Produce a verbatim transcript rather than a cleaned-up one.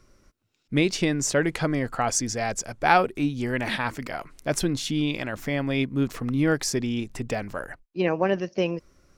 Mei Qian started coming across these ads about a year and a half ago. That's when she and her family moved from New York City to Denver. You know, one of the things